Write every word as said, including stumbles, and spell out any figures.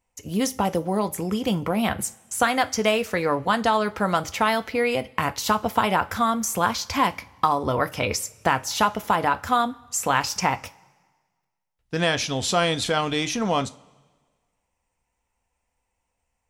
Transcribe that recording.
used by the world's leading brands. Sign up today for your one dollar per month trial period at shopify.com slash tech, all lowercase. That's shopify.com slash tech. The National Science Foundation wants